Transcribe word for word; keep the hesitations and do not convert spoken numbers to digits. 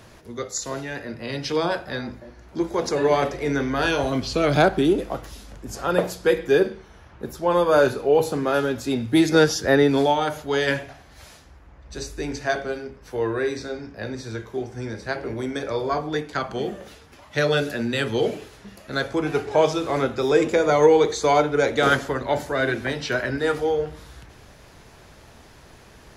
We've got Sonia and Angela, and look what's arrived in the mail. I'm so happy. It's unexpected. It's one of those awesome moments in business and in life where just things happen for a reason, and this is a cool thing that's happened. We met a lovely couple, Helen and Neville, and they put a deposit on a Delica. They were all excited about going for an off-road adventure, and Neville